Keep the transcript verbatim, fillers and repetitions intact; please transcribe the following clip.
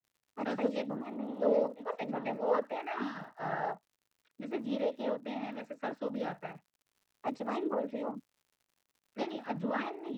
छोटे छोटे वो होते हैं ना, जैसे जीरे के होते हैं, वैसे सरसों भी आता है। अजवाइन बोल रहे हो? नहीं नहीं, अजवाइन नहीं,